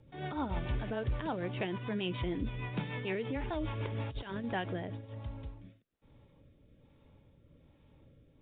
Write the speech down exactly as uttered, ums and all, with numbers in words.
all about our transformation. Here is your host, John Douglas.